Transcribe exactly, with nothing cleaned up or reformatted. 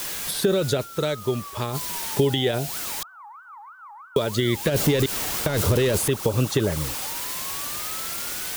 ସେର ଯାତ୍ରା ଗୁମ୍ଫା କୋଡ଼ିଆ ଆଜି ଇଟା ତିଆରି ଘରେ ଆସି ପହଞ୍ଚିଲାଣି।